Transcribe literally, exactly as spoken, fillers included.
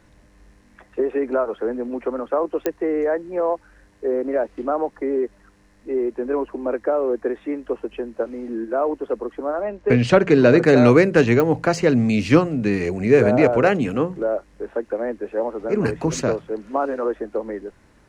Sí, sí, claro, se venden mucho menos autos. Este año, eh, mira, estimamos que eh, tendremos un mercado de trescientos ochenta mil autos aproximadamente. Pensar que en la década del noventa llegamos casi al millón de unidades claro, vendidas por año, ¿no? Claro, exactamente, llegamos a tener Era una cosa... más de novecientos mil.